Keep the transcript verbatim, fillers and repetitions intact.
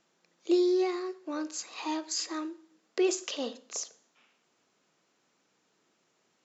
Leah wants to have some biscuits.